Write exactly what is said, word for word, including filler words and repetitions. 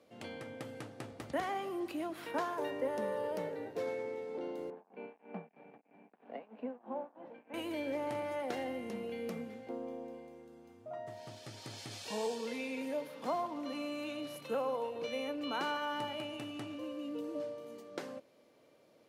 Thank you, Father. Thank you, Holy Spirit. Holy of holies, clothed in my